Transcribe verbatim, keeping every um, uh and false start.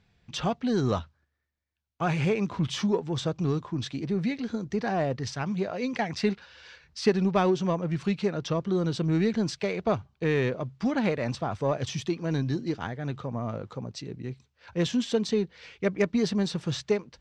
topleder og have en kultur, hvor sådan noget kunne ske. Og det er jo i virkeligheden det, der er det samme her. Og en gang til ser det nu bare ud som om, at vi frikender toplederne, som jo i virkeligheden skaber øh, og burde have et ansvar for, at systemerne ned i rækkerne kommer, kommer til at virke. Og jeg synes sådan set, jeg, jeg bliver simpelthen så forstemt,